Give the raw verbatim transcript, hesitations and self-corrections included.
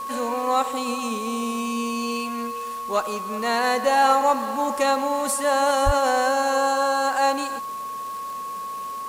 الرحيم وإذ نادى ربك موسى أن